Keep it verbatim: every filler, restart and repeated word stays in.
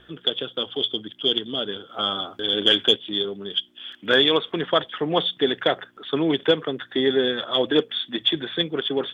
că aceasta a fost o victorie mare a egalității românești. Dar el o spune foarte frumos și delicat. Să nu uităm, pentru că ele au dreptul să decide singure ce vor să